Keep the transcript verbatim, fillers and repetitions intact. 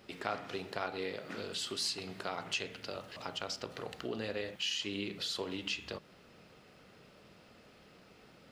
prin care susțin că acceptă această propunere și solicită